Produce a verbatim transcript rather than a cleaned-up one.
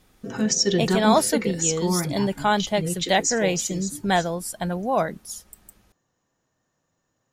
It can also be used in the context of decorations, medals, and awards.